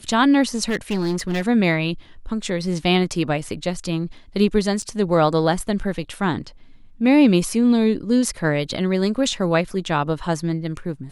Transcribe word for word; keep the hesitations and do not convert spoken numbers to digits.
John nurses hurt feelings whenever Mary punctures his vanity by suggesting that he presents to the world a less than perfect front. Mary may soon lo- lose courage and relinquish her wifely job of husband improvement.